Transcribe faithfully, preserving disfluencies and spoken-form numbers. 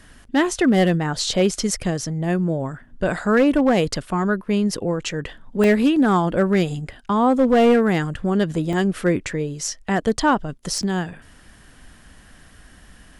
Master Meadow Mouse chased his cousin no more, but hurried away to Farmer Green's orchard, where he gnawed a ring all the way around one of the young fruit trees at the top of the snow.